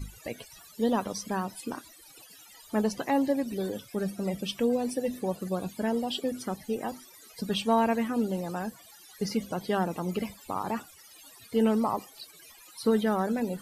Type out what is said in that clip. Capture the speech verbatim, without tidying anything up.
Vi lärde oss rädsla. Men desto äldre vi blir och desto mer förståelse vi får för våra föräldrars utsatthet, så försvarar vi handlingarna i syfte att göra dem greppbara. Det är normalt. Så gör människor.